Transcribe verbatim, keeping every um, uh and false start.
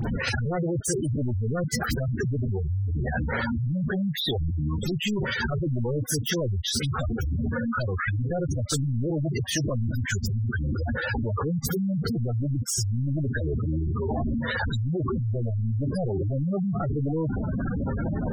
Надо вот это делать, это делать. Ну, не все. Ключи определяются человеческим фактором. Хороший гитарист, особенно может и все там чувствует. Плохой инструмент будет сильно великолепным. Звук, издаемый гитарой, во многом определяет